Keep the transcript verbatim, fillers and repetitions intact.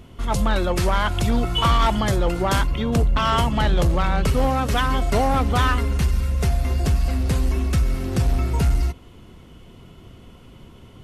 My lover, you are my lover, you are my lover, forever, forever.